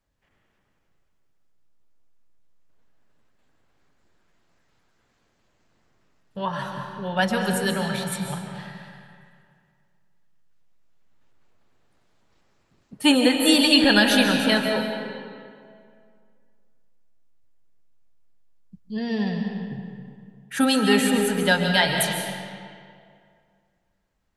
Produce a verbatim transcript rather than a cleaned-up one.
哇，我完全不记得这种事情了。对，你的记忆力可能是一种天赋。嗯，说明你对数字比较敏感一些。